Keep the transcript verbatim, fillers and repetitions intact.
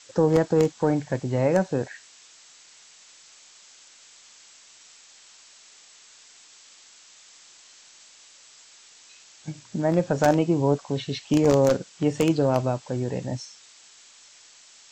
तो गया तो एक पॉइंट कट जाएगा फिर। मैंने फंसाने की बहुत कोशिश की और ये सही जवाब है आपका, यूरेनस।